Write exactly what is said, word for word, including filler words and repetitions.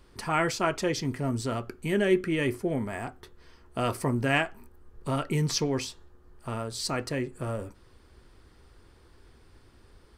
entire citation comes up in A P A format uh, from that uh, in-source uh, citation uh,